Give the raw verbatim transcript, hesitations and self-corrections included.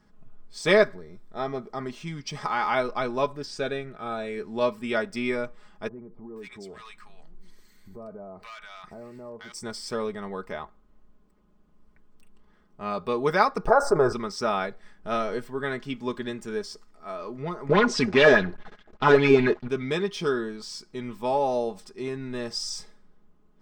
Sadly, I'm a I'm a huge I, I I love the setting. I love the idea. I think it's really think cool. It's really cool. But uh, but uh, I don't know if it's necessarily going to work out. Uh, but without the pessimism aside, uh, if we're going to keep looking into this, uh, one, once again, I mean, the miniatures involved in this